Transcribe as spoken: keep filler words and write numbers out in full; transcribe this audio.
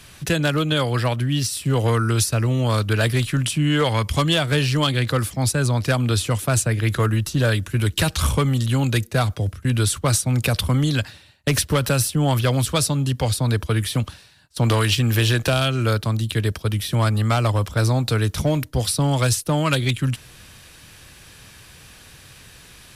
À l'honneur aujourd'hui sur le salon de l'agriculture, première région agricole française en termes de surface agricole utile avec plus de quatre millions d'hectares pour plus de soixante-quatre mille exploitations. Environ soixante-dix pour cent des productions sont d'origine végétale, tandis que les productions animales représentent les trente pour cent restants. L'agriculture